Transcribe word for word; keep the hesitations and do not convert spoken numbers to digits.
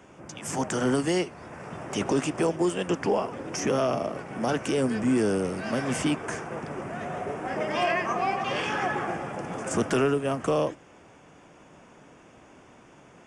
Il faut te relever. Tes coéquipiers ont besoin de toi. Tu as marqué un but euh, magnifique. Il faut te relever encore.